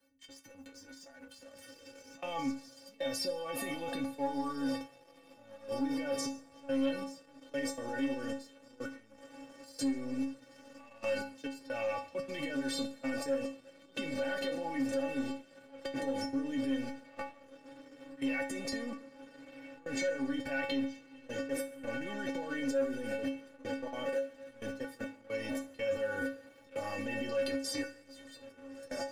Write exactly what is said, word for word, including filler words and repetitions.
just the business side of stuff. Um, yeah, so I think looking forward, uh, we've got some plans in place already. We're going to start working soon on just uh, putting together some content, looking back at what we've done and what people have really been uh, reacting to. We're going to try to repackage like different, you know, new recordings, everything, but brought in a different way together, uh, maybe like in series or something like that.